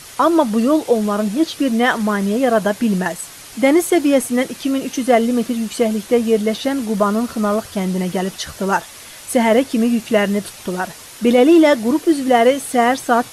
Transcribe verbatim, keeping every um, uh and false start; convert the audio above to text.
Amma bu yol onların heç birinə maneə yarada bilməz. Dəniz səviyyəsindən iki min üç yüz əlli metr yüksəklikdə yerləşən Qubanın Xınalıq kəndinə gəlib çıxdılar. Səhərə kimi yüklərini tutdular. Beləliklə, qrup üzvləri səhər saat